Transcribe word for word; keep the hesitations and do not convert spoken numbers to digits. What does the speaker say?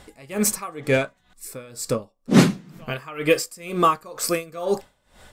against Harrogate first up. And Harrogate's team, Mark Oxley in goal.